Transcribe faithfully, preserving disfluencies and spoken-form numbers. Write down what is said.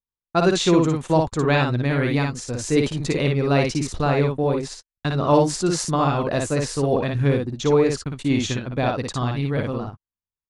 Other children flocked around the merry youngster, seeking to emulate his play or voice, and the oldsters smiled as they saw and heard the joyous confusion about the tiny reveller.